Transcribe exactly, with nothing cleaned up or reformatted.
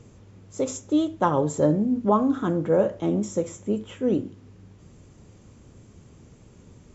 sixty thousand one hundred and sixty-three